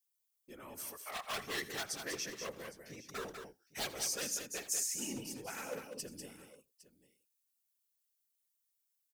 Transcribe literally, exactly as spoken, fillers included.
you know, for our, our hearing conservation program, people have a sense that seems loud to me.